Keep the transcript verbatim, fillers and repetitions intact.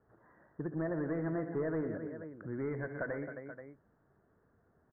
இதுக்கு மேல விவேகமே தேவையில்லை. விவேக கடை